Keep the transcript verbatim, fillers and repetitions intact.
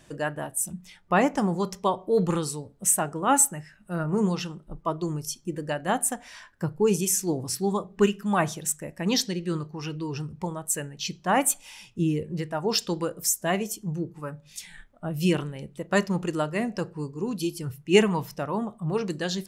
догадаться. Поэтому вот по образу согласных мы можем подумать и догадаться, какое здесь слово. Слово «парикмахерская». Конечно, ребенок уже должен полноценно читать и для того, чтобы вставить буквы верные. Поэтому предлагаем такую игру детям в первом, во втором, а может быть даже